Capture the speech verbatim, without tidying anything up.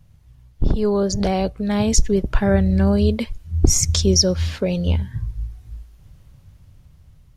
He was diagnosed with paranoid schizophrenia.